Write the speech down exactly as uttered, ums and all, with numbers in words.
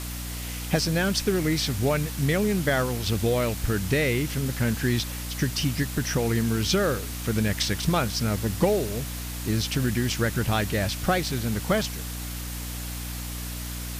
has announced the release of one million barrels of oil per day from the country's Strategic Petroleum Reserve for the next six months. Now, the goal is to reduce record high gas prices in the question.